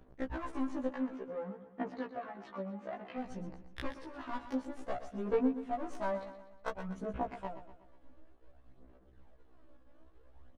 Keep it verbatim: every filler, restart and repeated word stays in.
They passed into the concert room and stood behind screens and a curtain, close to the half-dozen steps leading from inside up onto the platform.